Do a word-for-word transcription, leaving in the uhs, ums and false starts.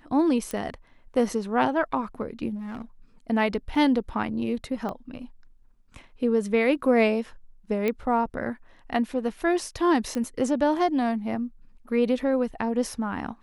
only said, "This is rather awkward, you know, and I depend upon you to help me." He was very grave, very proper, and for the first time since Isabel had known him, greeted her without a smile.